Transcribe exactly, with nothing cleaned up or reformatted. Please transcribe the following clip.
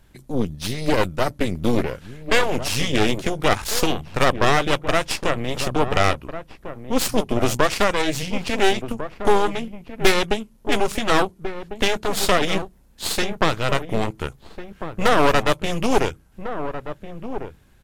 O dia da pendura é um dia em que o garçom trabalha praticamente dobrado. Os futuros bacharéis em direito comem, bebem e, no final, tentam sair sem pagar a conta. Na hora da pendura,